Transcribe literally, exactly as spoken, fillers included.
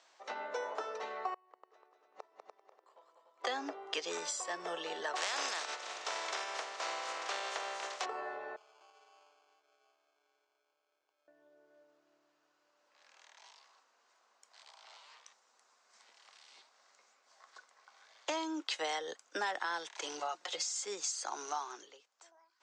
Katten, grisen och lilla vännen. En kväll när allting var precis som vanligt